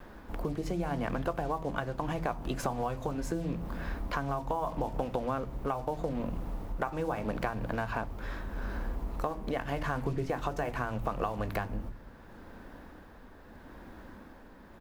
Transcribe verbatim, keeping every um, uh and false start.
คุณพิชยาเนี่ยมันก็แปลว่าผมอาจจะต้องให้กับอีกสองร้อยคนซึ่งทางเราก็บอกตรงๆว่าเราก็คงรับไม่ไหวเหมือนกันนะครับก็อยากให้ทางคุณพิชยาเข้าใจทางฝั่งเราเหมือนกัน